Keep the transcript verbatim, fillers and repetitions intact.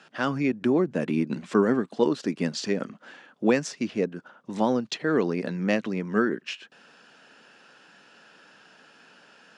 how he adored that Eden forever closed against him, whence he had voluntarily and madly emerged.